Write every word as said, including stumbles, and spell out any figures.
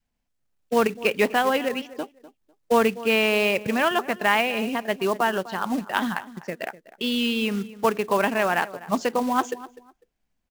porque yo he estado ahí y lo he visto, porque primero lo que trae es atractivo para los chamos y tal, etcétera, y porque cobras re barato. No sé cómo hace,